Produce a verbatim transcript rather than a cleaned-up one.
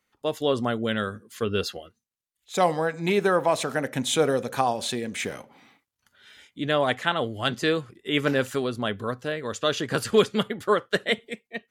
Buffalo is my winner for this one. So we're, neither of us are going to consider the Coliseum show. You know, I kind of want to, even if it was my birthday, or especially because it was my birthday.